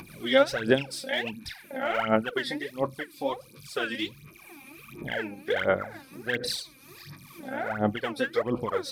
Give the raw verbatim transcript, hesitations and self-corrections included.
we have surgeons, and uh, the patient is not fit for surgery, and uh, that uh, becomes a trouble for us.